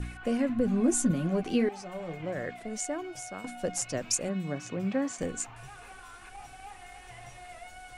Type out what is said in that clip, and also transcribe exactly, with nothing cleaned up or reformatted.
They have been listening with ears all alert for the sound of soft footsteps and rustling dresses.